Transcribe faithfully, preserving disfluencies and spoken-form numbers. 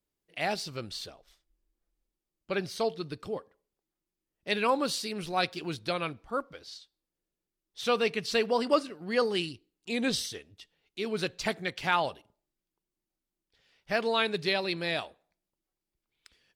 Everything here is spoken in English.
ass of himself, but insulted the court. And it almost seems like it was done on purpose. So they could say, well, he wasn't really innocent. It was a technicality. Headline, the Daily Mail.